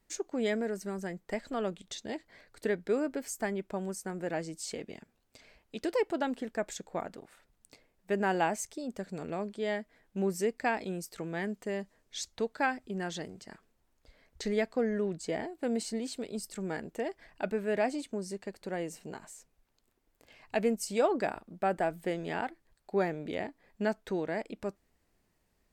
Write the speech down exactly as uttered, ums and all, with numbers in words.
Szukujemy rozwiązań technologicznych, które byłyby w stanie pomóc nam wyrazić siebie. I tutaj podam kilka przykładów. Wynalazki i technologie, muzyka i instrumenty, sztuka i narzędzia. Czyli jako ludzie wymyśliliśmy instrumenty, aby wyrazić muzykę, która jest w nas. A więc joga bada wymiar, głębię, naturę i pod...